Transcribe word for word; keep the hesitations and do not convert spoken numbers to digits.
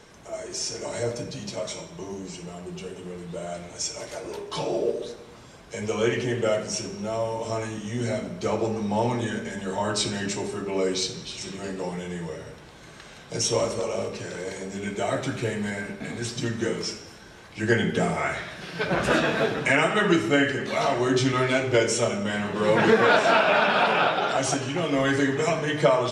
I said, I have to detox on booze, you know, I've been drinking really bad. And I said, I got a little cold. And the lady came back and said, no, honey, you have double pneumonia and your heart's in atrial fibrillation. She said, you ain't going anywhere. And so I thought, okay. And then the doctor came in, and this dude goes, you're gonna die. And I remember thinking, wow, where'd you learn that bedside manner, bro? Because I said, you don't know anything about me, college